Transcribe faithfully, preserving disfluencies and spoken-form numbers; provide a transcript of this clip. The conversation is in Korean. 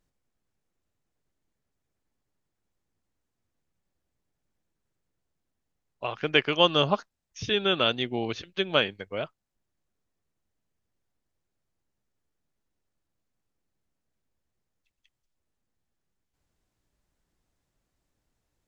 아, 근데 그거는 확신은 아니고 심증만 있는 거야?